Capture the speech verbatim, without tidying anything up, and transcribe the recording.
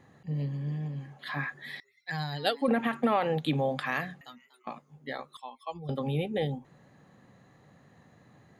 อืม ค่ะ อ่า แล้วคุณน่ะพักนอนกี่โมงคะ? ตอน ขอ เดี๋ยวขอข้อมูลตรงนี้นิดหนึ่ง